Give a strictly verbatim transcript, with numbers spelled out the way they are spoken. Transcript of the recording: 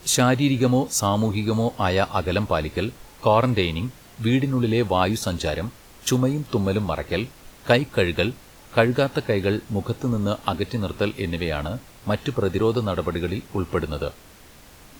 ശാരീരികമോ സാമൂഹികമോ ആയ അകലം പാലിക്കൽ, ക്വാറന്റൈനിംഗ്, വീടിനുള്ളിലെ വായുസഞ്ചാരം, ചുമയും തുമ്മലും മറയ്ക്കൽ, കൈ കഴുകൽ, കഴുകാത്ത കൈകൾ മുഖത്തുനിന്ന് അകറ്റി നിർത്തൽ എന്നിവയാണ് മറ്റ് പ്രതിരോധ നടപടികളിൽ ഉൾപ്പെടുന്നത്.